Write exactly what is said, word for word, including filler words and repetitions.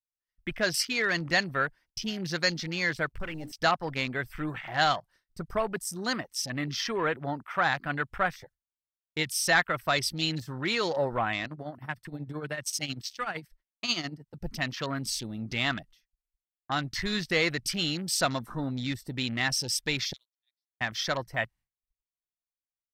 Because here in Denver, teams of engineers are putting its doppelganger through hell to probe its limits and ensure it won't crack under pressure. Its sacrifice means real Orion won't have to endure that same strife and the potential ensuing damage. On Tuesday, the team, some of whom used to be NASA Space Shuttle, have shuttle tat